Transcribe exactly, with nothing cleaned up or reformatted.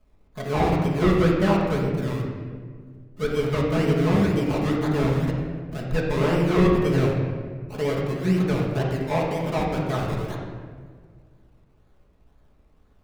At last the news break down things today. But there's no thing in London in my work today. And people ain't good today. Cause the freedom that is often often down.